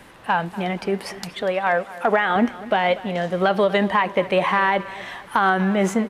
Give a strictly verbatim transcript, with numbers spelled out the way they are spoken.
um, nanotubes actually are around, but you know, the level of impact that they had um, isn't